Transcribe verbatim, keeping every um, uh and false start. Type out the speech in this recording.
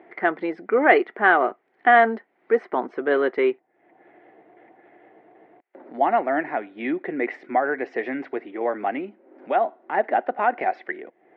the company's great power and responsibility. Want to learn how you can make smarter decisions with your money? Well, I've got the podcast for you.